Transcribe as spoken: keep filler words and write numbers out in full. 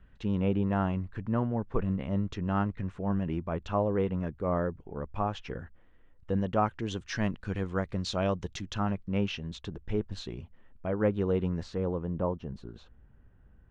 eighteen eighty-nine could no more put an end to nonconformity by tolerating a garb or a posture than the doctors of Trent could have reconciled the Teutonic nations to the papacy by regulating the sale of indulgences.